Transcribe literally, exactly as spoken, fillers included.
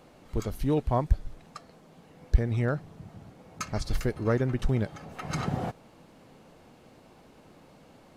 with a fuel pump. Pin here has to fit right in between it.